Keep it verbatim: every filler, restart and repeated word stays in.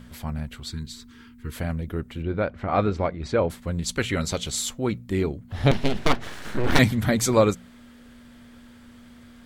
financial sense for a family group to do that. For others like yourself, when especially on such a sweet deal, it makes a lot of